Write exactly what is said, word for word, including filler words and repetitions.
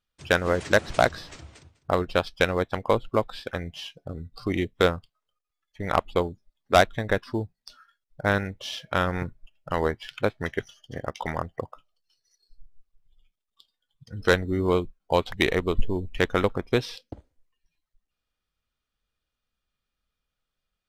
generate lag spikes, I will just generate some ghost blocks and um, free the thing up so light can get through. And um, oh wait, let me give me a command block. And then we will also be able to take a look at this.